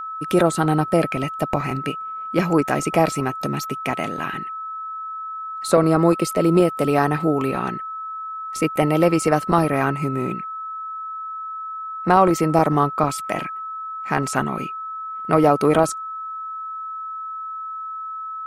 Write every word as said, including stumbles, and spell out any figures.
kirosanana perkelettä pahempi ja huitaisi kärsimättömästi kädellään. Sonja muikisteli mietteliäänä huuliaan. Sitten ne levisivät maireaan hymyyn. Mä olisin varmaan Kasper, hän sanoi. Nojautui ras...